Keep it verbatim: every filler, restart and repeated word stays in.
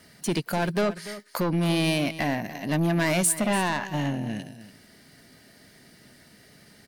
Ti ricordo come eh, la mia maestra eh,